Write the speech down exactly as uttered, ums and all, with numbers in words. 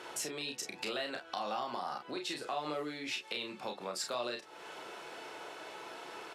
to meet Glen Alama, which is Alma Rouge in Pokemon Scarlet.